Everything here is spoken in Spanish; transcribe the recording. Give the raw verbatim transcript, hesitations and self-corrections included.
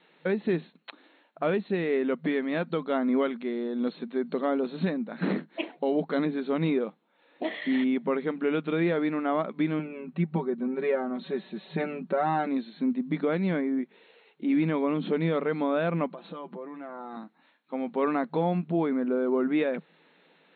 A veces, a veces los pibes de mi edad tocan igual que los tocaban los sesenta, o buscan ese sonido. Y por ejemplo el otro día vino una vino un tipo que tendría, no sé, sesenta años, sesenta y pico de años, y, y vino con un sonido re moderno pasado por una, como por una compu, y me lo devolvía después.